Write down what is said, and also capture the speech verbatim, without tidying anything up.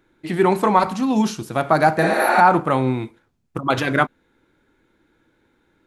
que virou um formato de luxo. Você vai pagar até caro para um, para uma diagramação